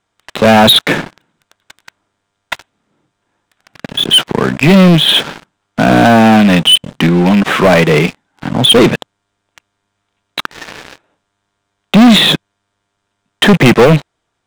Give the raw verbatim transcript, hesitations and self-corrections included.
task. This is for James, and it's due on Friday, and I'll save it. These two people